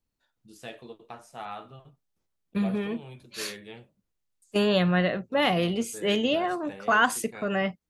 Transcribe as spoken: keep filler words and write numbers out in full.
do século passado. Eu gosto Uhum. muito dele. Sim, é, mara- é, ele, Gosto dele, ele da é um clássico, estética. né?